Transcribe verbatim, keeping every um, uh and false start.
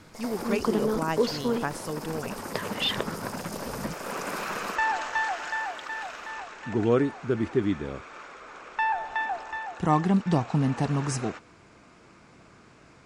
You will greatly oblige me by so doing. Govori da bih te video. Program dokumentarnog zvuka.